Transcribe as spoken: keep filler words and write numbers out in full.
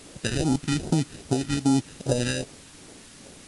Äh,